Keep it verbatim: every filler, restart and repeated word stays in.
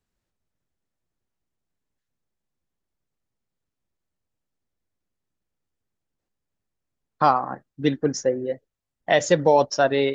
हाँ बिल्कुल सही है। ऐसे बहुत सारे